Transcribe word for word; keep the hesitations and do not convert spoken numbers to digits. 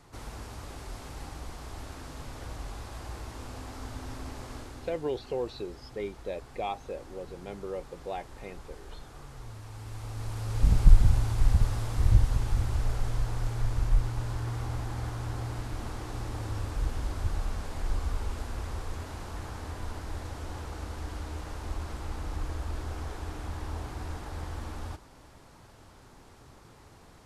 Several sources state that Gossett was a member of the Black Panthers.